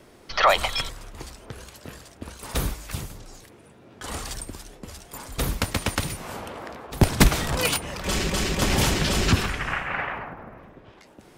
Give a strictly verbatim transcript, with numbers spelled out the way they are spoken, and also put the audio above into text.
Destroyed.